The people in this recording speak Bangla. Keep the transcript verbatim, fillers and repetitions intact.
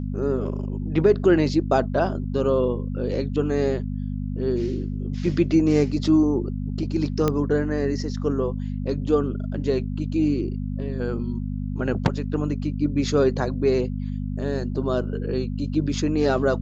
ডিভাইড করে নিয়েছি পার্টটা। ধরো একজনে পিপিটি নিয়ে কিছু কি কি লিখতে হবে ওটা নিয়ে রিসার্চ করলো, একজন যে কি কি মানে প্রজেক্টের মধ্যে কি কি বিষয় থাকবে, তোমার কি কি বিষয় নিয়ে আমরা